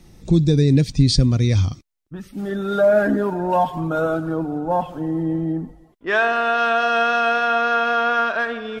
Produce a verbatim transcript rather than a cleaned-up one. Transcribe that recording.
كددي نفتي سمريها بسم الله الرحمن الرحيم يا